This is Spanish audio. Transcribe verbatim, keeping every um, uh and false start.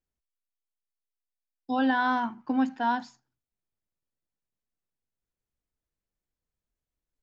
Hola, ¿cómo estás?